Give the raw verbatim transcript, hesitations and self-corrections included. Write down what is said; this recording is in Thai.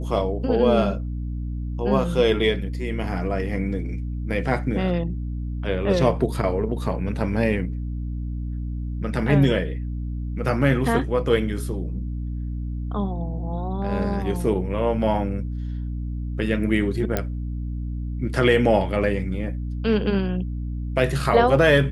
เขาเพราะว่าอืมอืมเพราะว่าอืมเคยเรียนอยู่ที่มหาลัยแห่งหนึ่งในภาคเหนือเออเออเออเราชอบภูเขาแล้วภูเขามันทำให้มันทำให้เหนื่อยเออมันทำให้รู้สึฮะกว่าตัวเองอยู่สูงอ๋อเอออยู่สูงแล้วมองไปยังวิวที่แบบทะเลหมอกอะไรอย่างเงี้ยอืมอืมไปที่เขาแล้วก็ได้